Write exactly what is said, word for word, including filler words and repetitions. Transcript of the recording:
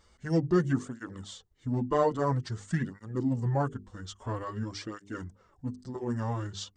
He will beg your forgiveness. He will bow down at your feet in the middle of the marketplace, cried Alyosha again, with glowing eyes.